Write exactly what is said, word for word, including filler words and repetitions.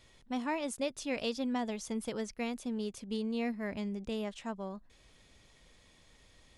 My heart is knit to your aged mother, since it was granted me to be near her in the day of trouble.